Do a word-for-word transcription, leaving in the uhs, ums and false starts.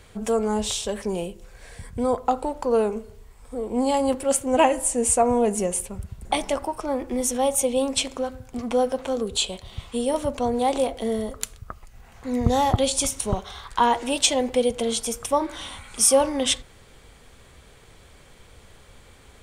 до наших дней. Ну, а куклы, мне они просто нравятся с самого детства. Эта кукла называется «Венчик благополучия». Ее выполняли э, на Рождество, а вечером перед Рождеством зернышко